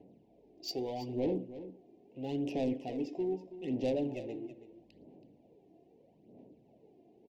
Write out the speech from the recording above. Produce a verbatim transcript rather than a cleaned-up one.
Silang Road, Nan Chai Primary School, and Jalan Galing.